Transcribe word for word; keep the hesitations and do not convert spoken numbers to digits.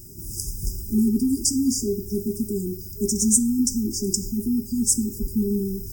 I would like to issue the public again that it is our intention to have a replacement for Common Law